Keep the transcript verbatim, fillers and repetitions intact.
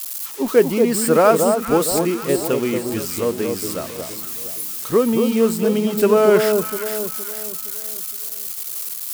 уходили сразу после этого эпизода из зала. Кроме ее знаменитого